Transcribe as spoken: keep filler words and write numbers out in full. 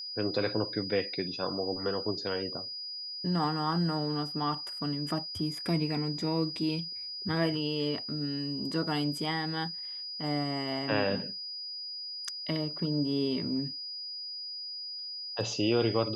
Per un telefono più vecchio, diciamo, con meno funzionalità. No, no, hanno uno smartphone, infatti scaricano giochi, magari mh, giocano insieme ehm, Eh, e quindi mh, eh sì, io ricordo